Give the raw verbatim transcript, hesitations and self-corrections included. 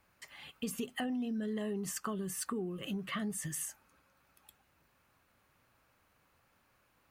is the only Malone Scholars School in Kansas.